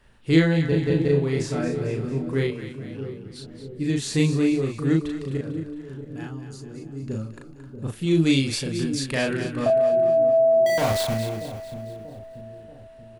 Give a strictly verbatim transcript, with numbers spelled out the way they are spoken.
Here and there the wayside lay little grave mounds, either singly or grouped together, mounds lately dug. A few leaves had been scattered above.